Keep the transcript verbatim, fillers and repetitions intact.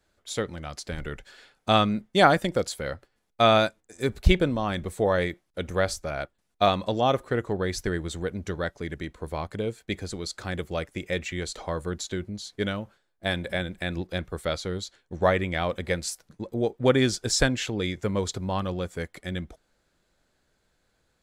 certainly not standard. Um, yeah, I think that's fair. Uh, keep in mind, before I address that, um, a lot of critical race theory was written directly to be provocative, because it was kind of like the edgiest Harvard students, you know, and and and and professors writing out against what what is essentially the most monolithic and important